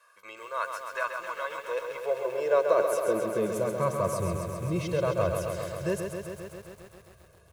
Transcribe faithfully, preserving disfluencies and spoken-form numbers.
Minunați! De acum înainte îi vom numi ratați, pentru că exact asta sunt, niște ratați. Des